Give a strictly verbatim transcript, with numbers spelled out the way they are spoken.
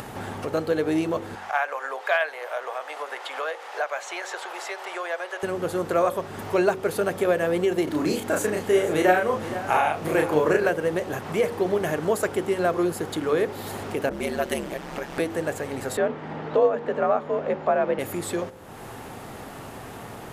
Por tanto, le pedimos a los locales, a los amigos de Chiloé, la paciencia suficiente y obviamente tenemos que hacer un trabajo con las personas que van a venir de turistas en este verano a recorrer la, las diez comunas hermosas que tiene la provincia de Chiloé, que también la tengan, respeten la señalización. Todo este trabajo es para beneficio